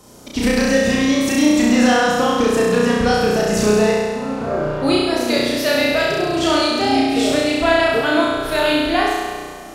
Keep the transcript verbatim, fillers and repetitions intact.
Qui fait deuxième féminine, Céline, tu me disais à l'instant que cette deuxième place te satisfaisait? Oui, parce que je savais pas trop où j'en étais et puis je venais pas là vraiment pour faire une place.